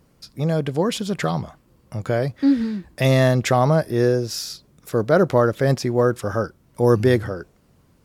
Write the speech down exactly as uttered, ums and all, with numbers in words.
you know, divorce is a trauma, okay? Mm-hmm. And trauma is, for a better part, a fancy word for hurt or a big hurt.